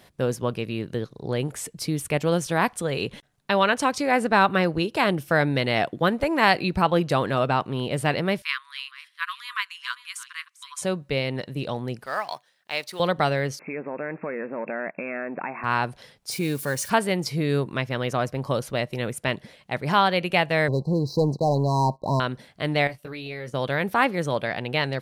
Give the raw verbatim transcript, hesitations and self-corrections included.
Those will give you the links to schedule this directly. I want to talk to you guys about my weekend for a minute. One thing that you probably don't know about me is that in my family, not only am I the youngest, but I've also been the only girl. I have two older brothers, two years older and four years older, and I have two first cousins who my family's always been close with. You know, we spent every holiday together, vacations growing up, um, and they're three years older and five years older. And again, they're